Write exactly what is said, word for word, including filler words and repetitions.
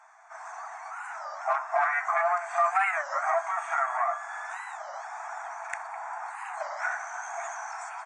Are you calling somebody to help us or what?